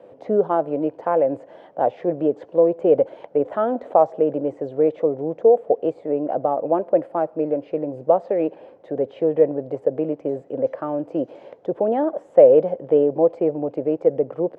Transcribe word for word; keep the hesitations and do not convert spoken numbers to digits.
Two have unique talents that should be exploited. They thanked First Lady Missus Rachel Ruto for issuing about one point five million shillings bursary to the children with disabilities in the county. Tupunya said the motive motivated the group